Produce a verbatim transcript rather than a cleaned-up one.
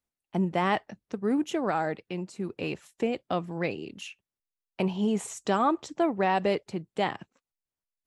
And that threw Gerard into a fit of rage, and he stomped the rabbit to death.